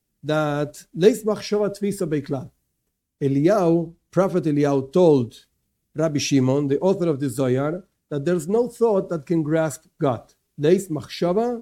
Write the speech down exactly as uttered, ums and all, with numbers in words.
that Leis Machshava Tvisa Beiklal. Eliyahu, Prophet Eliyahu told Rabbi Shimon, the author of the Zohar, that there's no thought that can grasp God. Leis Machshava